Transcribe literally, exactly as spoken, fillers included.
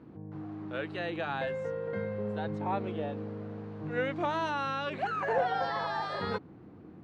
Okay guys, it's that time again. Group hug!